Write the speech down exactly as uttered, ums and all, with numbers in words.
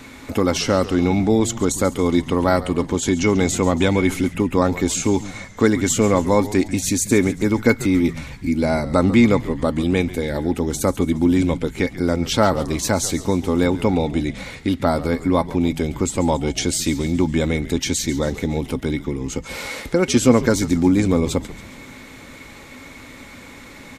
lasciato in un bosco, è stato ritrovato dopo sei giorni. Insomma, abbiamo riflettuto anche su quelli che sono a volte i sistemi educativi. Il bambino probabilmente ha avuto quest'atto di bullismo perché lanciava dei sassi contro le automobili, il padre lo ha punito in questo modo eccessivo, indubbiamente eccessivo e anche molto pericoloso. Però ci sono casi di bullismo e lo sappiamo.